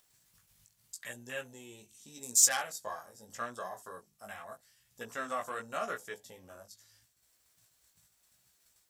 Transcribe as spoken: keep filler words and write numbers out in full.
and then the heating satisfies and turns off for an hour, then turns on for another fifteen minutes.